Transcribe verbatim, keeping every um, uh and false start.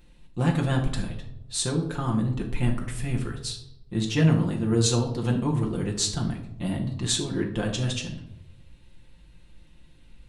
Lack of appetite, so common to pampered favorites, is generally the result of an overloaded stomach and disordered digestion.